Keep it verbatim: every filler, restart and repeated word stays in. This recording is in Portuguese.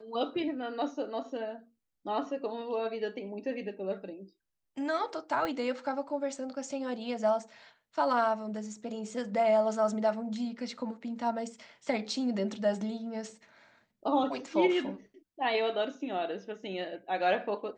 um up na nossa, nossa, nossa, como a vida tem muita vida pela frente. Não, total. E daí eu ficava conversando com as senhorias, elas falavam das experiências delas, elas me davam dicas de como pintar mais certinho dentro das linhas. Oh, Muito fofo. Ah, eu adoro senhoras. Tipo assim, agora há pouco